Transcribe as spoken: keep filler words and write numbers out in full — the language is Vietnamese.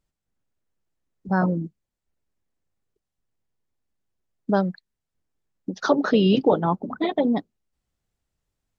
Vâng, vâng, không khí của nó cũng khác anh ạ.